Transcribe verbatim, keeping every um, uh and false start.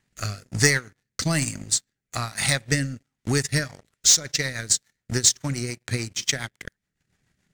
uh, their claims uh, have been withheld, such as this twenty-eight page chapter.